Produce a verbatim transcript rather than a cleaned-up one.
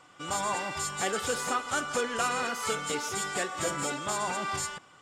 Elle se sent un peu lasse et si quelques moments